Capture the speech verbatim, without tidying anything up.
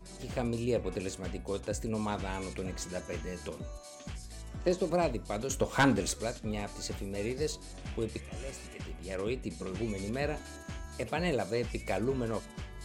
και χαμηλή αποτελεσματικότητα στην ομάδα άνω των εξήντα πέντε ετών. Χθες το βράδυ πάντως το Handelsblatt, μια από τις εφημερίδες που επικαλέστηκε τη διαρροή την προηγούμενη μέρα, επανέλαβε επικαλούμενο